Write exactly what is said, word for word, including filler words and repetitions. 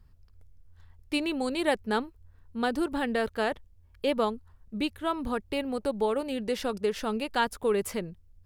তিনি মণি রত্নম, মধুর ভান্ডারকর এবং বিক্রম ভট্টের মতো বড় নির্দেশকদের সঙ্গে কাজ করেছেন।